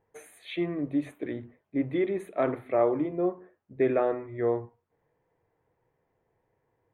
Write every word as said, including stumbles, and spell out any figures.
ŝin distri, li diris al fraŭlino Delanjo.